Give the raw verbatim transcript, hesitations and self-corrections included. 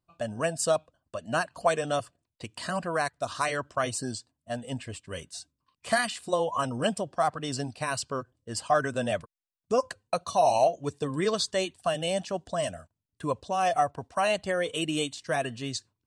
and rents up, but not quite enough to counteract the higher prices and interest rates. Cash flow on rental properties in Casper is harder than ever. Book a call with the Real Estate Financial Planner to apply our proprietary eighty-eight strategies